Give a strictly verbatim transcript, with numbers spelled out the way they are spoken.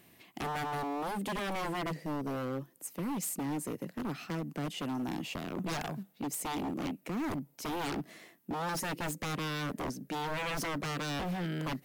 And then they moved it on over to Hulu. It's very snazzy. They've got a high budget on that show. Yeah. You've seen, like, god damn. Music is better. Those B-rolls are better. Mm-hmm.